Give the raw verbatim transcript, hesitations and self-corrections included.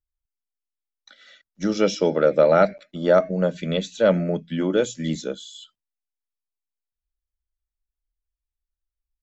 Just a sobre de l'arc hi ha una finestra amb motllures llises.